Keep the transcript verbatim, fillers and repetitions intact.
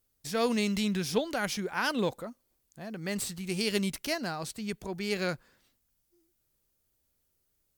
Zo indien de zondaars u aanlokken, hè, de mensen die de Heere niet kennen, als die je proberen